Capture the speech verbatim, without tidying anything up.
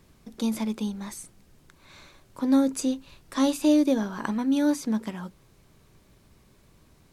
発見されています。このうち海成腕輪は奄美大島から